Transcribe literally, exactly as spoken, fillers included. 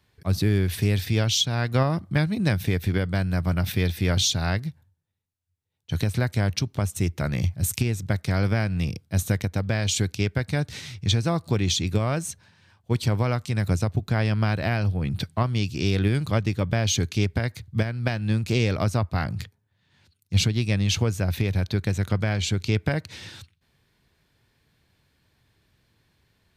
az ő férfiassága, mert minden férfiben benne van a férfiasság, csak ezt le kell csupaszítani, ezt kézbe kell venni, ezeket a belső képeket, és ez akkor is igaz, hogyha valakinek az apukája már elhunyt. Amíg élünk, addig a belső képekben bennünk él az apánk. És hogy igenis hozzáférhetők ezek a belső képek.